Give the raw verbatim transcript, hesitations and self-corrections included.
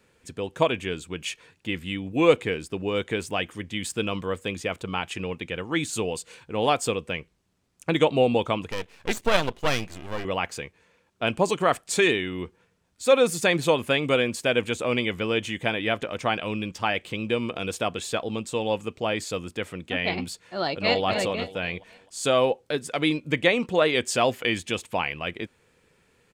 to build cottages, which give you workers. The workers, like, reduce the number of things you have to match in order to get a resource, and all that sort of thing. And it got more and more complicated. I used to play on the plane because it was very relaxing. And Puzzlecraft two sort of does the same sort of thing, but instead of just owning a village, you kind of you have to try and own an entire kingdom and establish settlements all over the place. So there's different games okay. I like and it. all that like sort it. of thing. So it's, I mean, the gameplay itself is just fine. Like it.